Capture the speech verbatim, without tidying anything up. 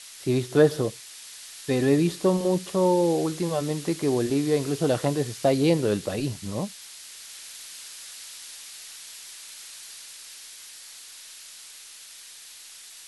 Sí, he visto eso. Pero he visto mucho últimamente que Bolivia, incluso la gente se está yendo del país, ¿no?